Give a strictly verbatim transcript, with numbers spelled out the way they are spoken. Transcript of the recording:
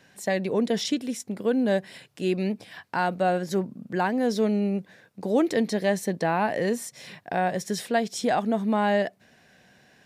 Es ja die unterschiedlichsten Gründe geben, aber solange so ein Grundinteresse da ist, äh, ist es vielleicht hier auch nochmal